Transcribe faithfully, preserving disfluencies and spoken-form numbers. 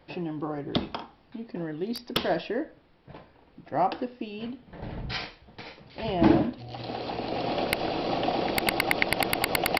embroidery. You can release the pressure, drop the feed, and